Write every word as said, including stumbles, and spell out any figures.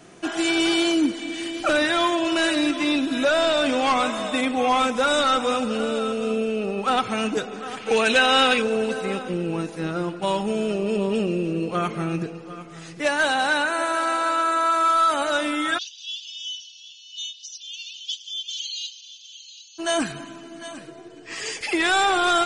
فيومئذ لا يعذب عذابه أحد ولا يوثق وثاقه أحد. يا أيها